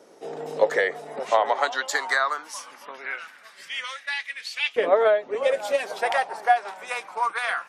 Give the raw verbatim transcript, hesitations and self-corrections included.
Okay, um, one hundred ten gallons. It's over here. See, hold it back in a second. All right. We get a chance. Check out this guy's a V eight Corvair.